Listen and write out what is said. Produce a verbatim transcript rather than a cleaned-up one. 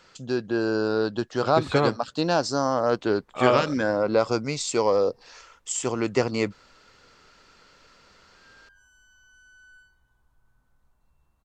de, de, de C'est Thuram que de ça. Martinez, hein. De- Thuram Ah, euh, l'a remis sur, euh, sur le dernier